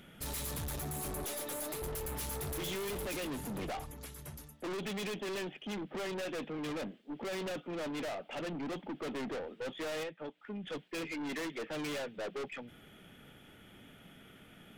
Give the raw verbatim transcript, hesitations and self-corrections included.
유일세가 있습니다. 볼로디미르 젤렌스키 우크라이나 대통령은 우크라이나뿐 아니라 다른 유럽 국가들도 러시아의 더 큰 적대 행위를 예상해야 한다고 경